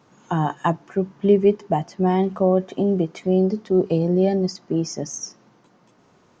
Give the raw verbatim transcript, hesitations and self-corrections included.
Uh, abruptly with Batman caught in between the two alien species.